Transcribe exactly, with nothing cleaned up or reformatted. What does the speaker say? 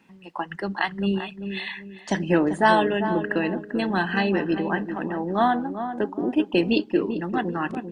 cái quán cơm Annie ấy. Chẳng hiểu sao luôn, buồn cười lắm. Nhưng mà hay bởi vì đồ ăn họ nấu ngon lắm. Tôi cũng thích cái vị kiểu nó ngọt ngọt ấy.